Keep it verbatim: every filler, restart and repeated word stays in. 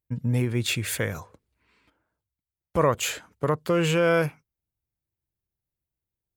největší fail. Proč? Protože